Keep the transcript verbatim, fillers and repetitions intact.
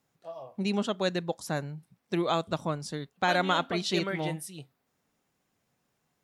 Oo. Hindi mo siya pwede buksan throughout the concert para ano ma-appreciate mo. Emergency?